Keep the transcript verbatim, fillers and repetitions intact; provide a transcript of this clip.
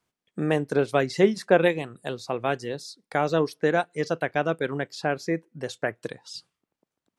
Mentre els vaixells carreguen els salvatges, Casa Austera és atacada per un exèrcit d'espectres.